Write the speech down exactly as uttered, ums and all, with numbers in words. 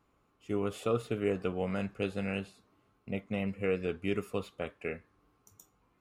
She was so severe the women prisoners nicknamed her the "Beautiful Spectre".